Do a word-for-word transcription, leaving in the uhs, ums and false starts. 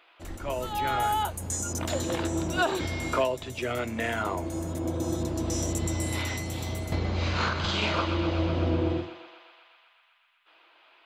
Call John. Call to John now. Fuck you.